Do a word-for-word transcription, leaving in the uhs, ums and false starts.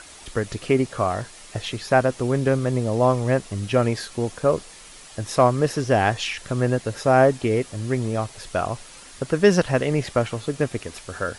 whispered to Katy Carr, as she sat at the window mending a long rent in Johnny's school coat, and saw Missus Ashe come in at the side gate and ring the office bell, that the visit had any special significance for her.